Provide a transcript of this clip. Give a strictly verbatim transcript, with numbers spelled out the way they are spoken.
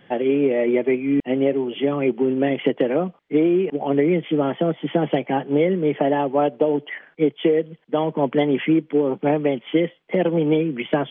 Et, euh, il y avait eu une érosion, éboulement, et cetera. Et on a eu une subvention de six cent cinquante mille, mais il fallait avoir d'autres études. Donc, on planifie pour vingt vingt-six terminer huit cent